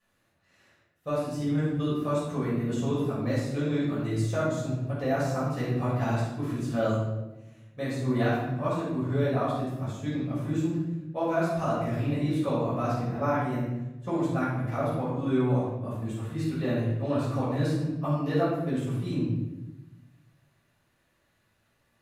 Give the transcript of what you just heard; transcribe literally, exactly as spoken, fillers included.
Første time bød først på en episode fra Mads Lyngø og Niels Sørensen og deres samtale-podcast Ufiltreret. Mens du i aften også kunne høre et afsnit fra Psyken og Fyssen, hvor værtsparret Karina Ilskov og Basket Avagien tog en snak med kampsportudøver og filosofistuderende Jonas Kort Nielsen om netop filosofien.